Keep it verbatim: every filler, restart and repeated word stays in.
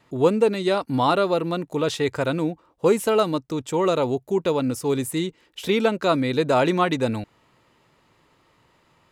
ಒಂದನೆಯ ಮಾರವರ್ಮನ್ ಕುಲಶೇಖರನು ಹೊಯ್ಸಳ ಮತ್ತು ಚೋಳರ ಒಕ್ಕೂಟವನ್ನು ಸೋಲಿಸಿ ಶ್ರೀಲಂಕಾ ಮೇಲೆ ದಾಳಿ ಮಾಡಿದನು.